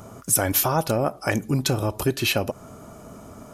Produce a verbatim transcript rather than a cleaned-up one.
Sein Vater, ein unterer britischer